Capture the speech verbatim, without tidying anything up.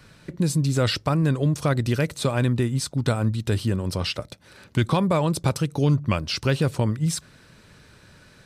Ergebnissen dieser spannenden Umfrage direkt zu einem der E-Scooter-Anbieter hier in unserer Stadt. Willkommen bei uns Patrick Grundmann, Sprecher vom E-Scooter.